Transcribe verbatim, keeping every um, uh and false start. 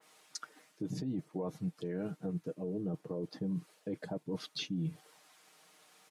The thief wasn't there and the owner brought him a cup of tea.